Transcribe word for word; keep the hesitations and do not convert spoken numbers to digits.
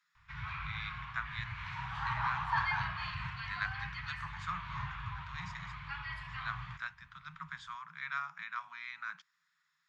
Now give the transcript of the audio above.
Y también de la, de la actitud del profesor, ¿no? Lo que tú dices. La, la actitud del profesor era, era buena.